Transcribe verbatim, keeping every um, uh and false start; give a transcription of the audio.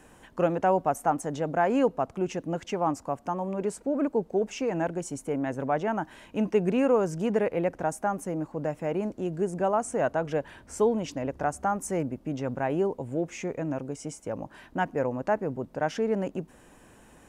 Кроме того, подстанция Джабраил подключит Нахчеванскую автономную республику к общей энергосистеме Азербайджана, интегрируя с гидроэлектростанциями Худафярин и Гызгаласы, а также солнечной электростанцией Би Пи Джабраил в общую энергосистему. На первом этапе будут расширены и